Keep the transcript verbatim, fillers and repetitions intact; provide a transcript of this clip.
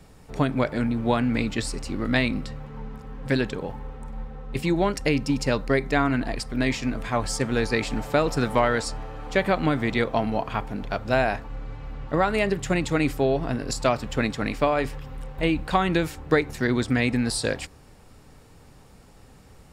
point where only one major city remained, Villedor. If you want a detailed breakdown and explanation of how civilization fell to the virus, check out my video on what happened up there. Around the end of twenty twenty-four and at the start of twenty twenty-five, a kind of breakthrough was made in the search